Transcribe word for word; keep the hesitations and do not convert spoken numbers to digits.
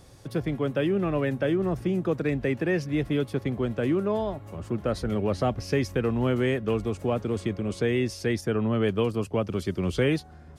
ocho cinco uno, noventa y uno, cinco treinta y tres, dieciocho cincuenta y uno. Consultas en el WhatsApp seis cero nueve, dos dos cuatro, siete uno seis, seis cero nueve, dos dos cuatro, siete uno seis.